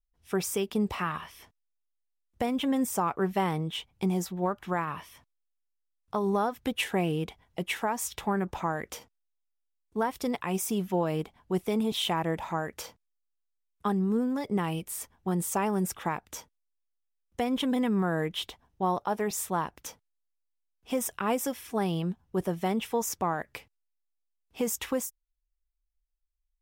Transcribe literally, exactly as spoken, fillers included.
forsaken path. Benjamin sought revenge in his warped wrath. A love betrayed, a trust torn apart, left an icy void within his shattered heart. On moonlit nights, when silence crept, Benjamin emerged while others slept. His eyes of flame with a vengeful spark, his twist